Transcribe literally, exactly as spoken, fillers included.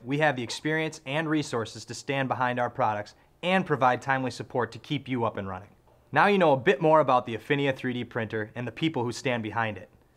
We have the experience and resources to stand behind our products and provide timely support to keep you up and running. Now you know a bit more about the Affinia three D printer and the people who stand behind it.